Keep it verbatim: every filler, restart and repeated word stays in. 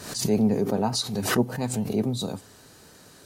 dass wegen der Überlastung der Flughäfen ebenso